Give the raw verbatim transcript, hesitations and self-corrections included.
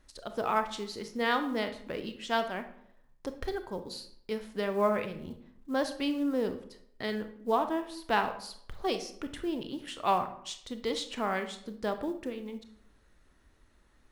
of the arches is now met by each other, the pinnacles, if there were any, must be removed, and water spouts placed between each arch to discharge the double drainage.